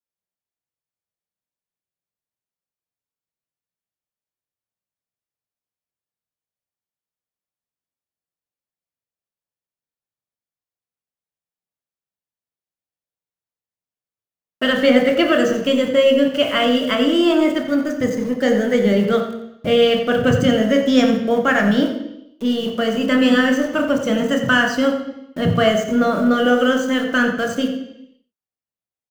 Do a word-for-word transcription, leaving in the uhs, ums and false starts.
Pero fíjate que por eso es que yo te digo que ahí, ahí en este punto específico es donde yo digo, eh, por cuestiones de tiempo para mí, y pues y también a veces por cuestiones de espacio, eh, pues no, no logro ser tanto así.